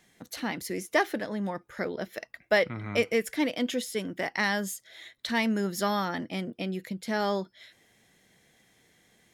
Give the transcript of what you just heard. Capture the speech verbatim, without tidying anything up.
of time. So he's definitely more prolific. But mm-hmm. it, it's kind of interesting that as time moves on, and, and you can tell